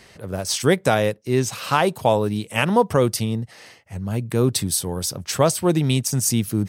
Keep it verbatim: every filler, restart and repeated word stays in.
of that strict diet is high-quality animal protein and my go-to source of trustworthy meats and seafood